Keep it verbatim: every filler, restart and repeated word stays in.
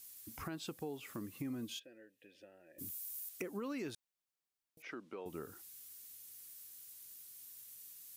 Principles from Human-Centered Design. It really is a culture builder.